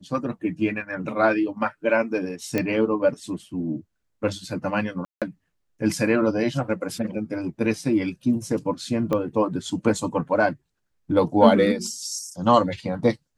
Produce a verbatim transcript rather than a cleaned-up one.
nosotros que tienen el radio más grande del cerebro versus, su, versus el tamaño normal. El cerebro de ellos representa entre el trece y el quince por ciento de, todo, de su peso corporal, lo cual uh-huh. es enorme, gigantesco.